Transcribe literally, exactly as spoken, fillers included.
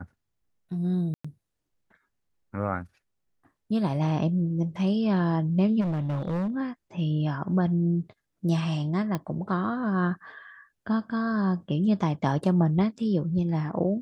Ừ. Rồi. Với lại là em em thấy ờ, nếu như mà đồ uống á, thì ở bên nhà hàng á, là cũng có ờ, có có kiểu như tài trợ cho mình á, thí dụ như là uống